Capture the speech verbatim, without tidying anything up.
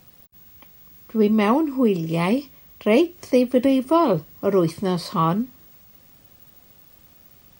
Dwi mewn hwyliau reit ddifrifol yr wythnos hon.